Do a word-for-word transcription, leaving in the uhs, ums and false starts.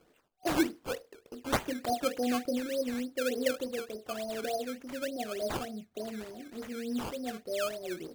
Disculpa que pena que no me viniste de lo que yo te cae, ahora algo que se llamaba la centena, es un instrumento de aire.